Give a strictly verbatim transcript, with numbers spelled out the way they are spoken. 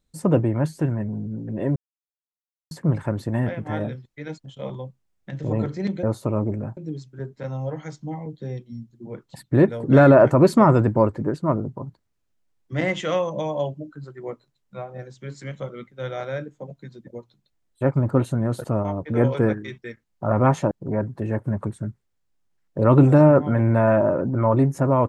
لسه ده بيمثل من من امتى؟ بيمثل من الخمسينات ايوه يا بتهيألي. معلم، في ناس ما شاء الله. انت ايه فكرتني يا بجد اسطى الراجل ده؟ بسبليت، انا هروح اسمعه تاني دلوقتي سبليت؟ لو لا جاي لا، معاك. طب اسمع ذا ديبارتد، اسمع ذا ديبارتد. ماشي، اه اه اه ممكن ذا ديبارتد. يعني يعني سبليت سمعته قبل كده على الاقل، فممكن ذا ديبارتد. جاك نيكولسون يا اسمعه اسطى كده بجد. واقول لك ايه الدنيا. انا بعشق بجد جاك نيكولسون. الراجل ده اسمعه. من آه، مواليد سبعة